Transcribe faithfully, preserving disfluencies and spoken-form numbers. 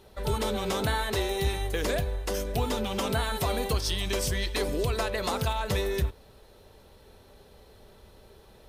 Oh no no no nanny, oh no no no nan. For me touching the street, the whole of them a call me.